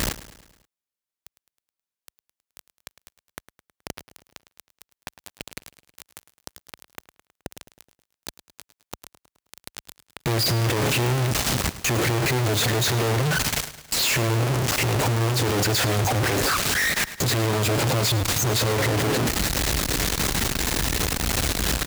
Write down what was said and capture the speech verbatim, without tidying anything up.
Yo creo que no solo se logra si uno tiene como las horas de sueño completo. Si no, yo paso, no se lo completo.